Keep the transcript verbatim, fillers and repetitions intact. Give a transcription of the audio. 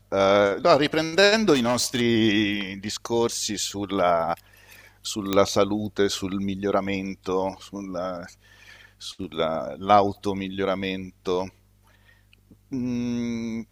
Uh, no, riprendendo i nostri discorsi sulla, sulla salute, sul miglioramento, sulla, sull'automiglioramento,